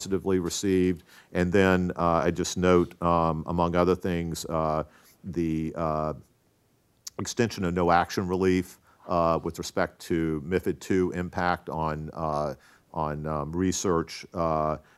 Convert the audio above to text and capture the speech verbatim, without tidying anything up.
positively received. And then uh, I just note, um, among other things, uh, the uh, extension of no action relief uh, with respect to MiFID two impact on uh, on um, research uh,